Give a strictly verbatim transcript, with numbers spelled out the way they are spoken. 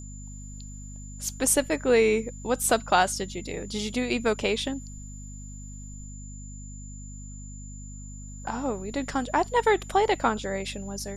Specifically, what subclass did you do? Did you do evocation? Oh, we did conjure. I've never played a conjuration wizard.